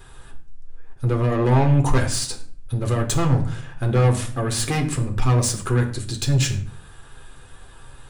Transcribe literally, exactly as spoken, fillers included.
and of our long quest, and of our tunnel, and of our escape from the palace of corrective detention.